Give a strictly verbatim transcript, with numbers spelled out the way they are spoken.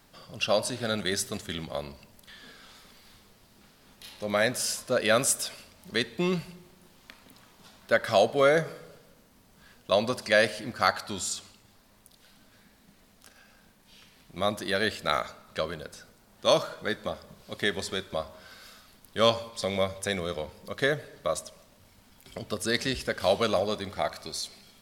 und schauen sich einen Westernfilm an. Da meint der Ernst Wetten, der Cowboy landet gleich im Kaktus. Meint Erich, nein, glaube ich nicht. Doch, wetten wir. Okay, was wetten wir? Ja, sagen wir zehn Euro. Okay, passt. Und tatsächlich, der Cowboy landet im Kaktus.